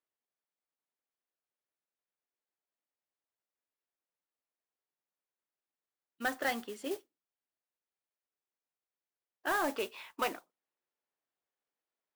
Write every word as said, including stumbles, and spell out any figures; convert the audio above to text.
Más tranqui, ¿sí? Ah, ok. Bueno,